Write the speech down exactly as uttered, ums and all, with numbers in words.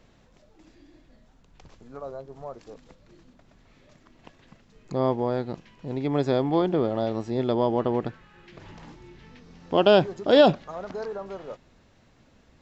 ഇല്ലടാ ഞാൻ ചുമ്മാ അടിച്ചോ. ആ പോയേക്കാം. എനിക്ക് മണി സെവൻ പോയിന്റ് വേണമായിരുന്നു. സീനില്ല. പോ പോട്ടെ പോട്ടെ പോട്ടെ. അയ്യോ